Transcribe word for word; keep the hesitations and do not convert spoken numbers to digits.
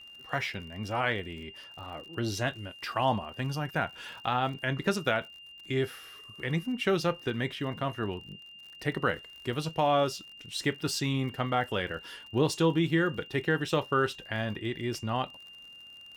depression, anxiety, uh, resentment, trauma, things like that. Um, and because of that, if anything shows up that makes you uncomfortable, take a break. Give us a pause, skip the scene, come back later. We'll still be here, but take care of yourself first, and it is not